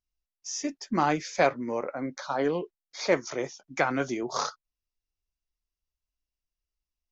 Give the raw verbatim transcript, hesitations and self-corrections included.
Sut mae ffermwr yn cael llefrith gan y fuwch?